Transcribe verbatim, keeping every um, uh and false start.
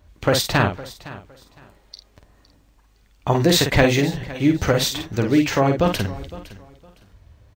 press tab. On this occasion, you pressed the retry button.